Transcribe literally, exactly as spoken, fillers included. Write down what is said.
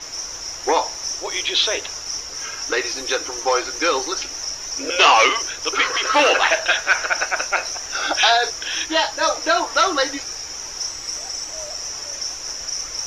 What? What you just said. Ladies and gentlemen, boys and girls, listen. No, the bit before that. um, yeah, no, no, no, ladies.